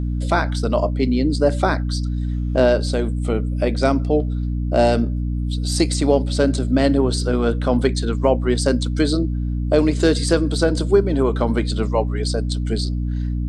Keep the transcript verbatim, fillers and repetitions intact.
facts. They're not opinions, they're facts. Uh, so, for example, um, sixty-one percent of men who are, who are convicted of robbery are sent to prison. Only thirty-seven percent of women who are convicted of robbery are sent to prison.